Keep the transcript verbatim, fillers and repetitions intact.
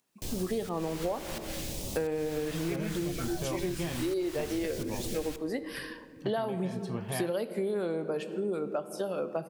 découvrir un endroit. Euh, j'ai eu de, de changer d'idée, d'aller euh, juste me reposer. Là, oui, c'est vrai que euh, bah, je peux partir, euh, pas